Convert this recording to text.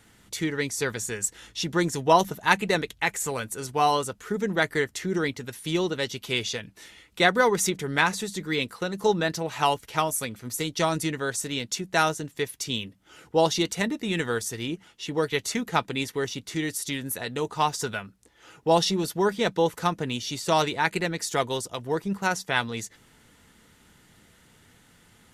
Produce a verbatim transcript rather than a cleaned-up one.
tutoring services. She brings a wealth of academic excellence as well as a proven record of tutoring to the field of education. Gabrielle received her master's degree in clinical mental health counseling from Saint John's University in two thousand fifteen. While she attended the university, she worked at two companies where she tutored students at no cost to them. While she was working at both companies, she saw the academic struggles of working-class families